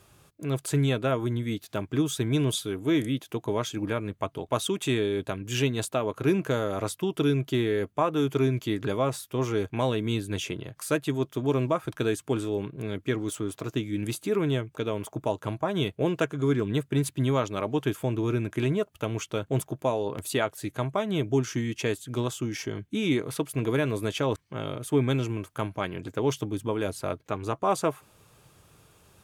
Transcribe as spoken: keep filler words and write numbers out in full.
в цене, да, вы не видите там плюсы, минусы, вы видите только ваш регулярный поток. По сути, там движение ставок рынка, растут рынки, падают рынки, для вас тоже мало имеет значения. Кстати, вот Уоррен Баффет, когда использовал первую свою стратегию инвестирования, когда он скупал компании, он так и говорил: мне, в принципе, не важно, работает фондовый рынок или нет, потому что он скупал все акции компании, большую ее часть голосующую, и, собственно говоря, назначал свой менеджмент в компанию для того, чтобы избавляться от там запасов,